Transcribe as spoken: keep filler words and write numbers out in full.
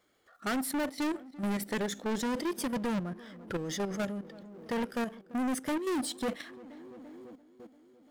Он смотрел на сторожку уже у третьего дома, тоже у ворот, только не на скамеечке,